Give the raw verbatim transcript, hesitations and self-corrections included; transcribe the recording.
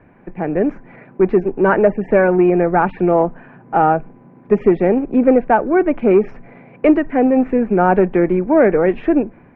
independence, which is not necessarily an irrational uh, decision. Even if that were the case, independence is not a dirty word, or it shouldn't